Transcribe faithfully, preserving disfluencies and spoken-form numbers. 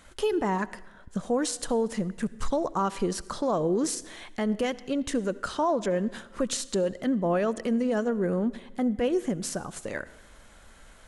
Came back, the horse told him to pull off his clothes and get into the cauldron which stood and boiled in the other room and bathe himself there.